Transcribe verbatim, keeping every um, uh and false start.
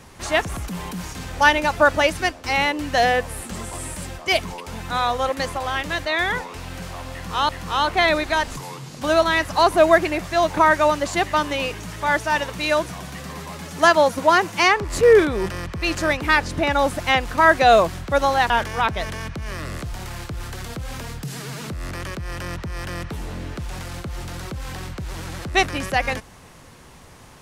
Shifts, lining up for a placement, and the stick. A little misalignment there. Okay, we've got Blue Alliance also working to fill cargo on the ship on the far side of the field. Levels one and two, featuring hatch panels and cargo for the left rocket. fifty seconds.